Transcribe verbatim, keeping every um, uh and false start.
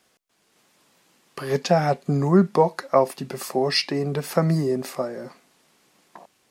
Britta hat null Bock auf die bevorstehende Familienfeier.